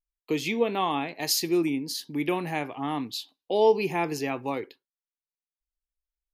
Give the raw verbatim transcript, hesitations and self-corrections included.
Because you and I, as civilians, we don't have arms. All we have is our vote.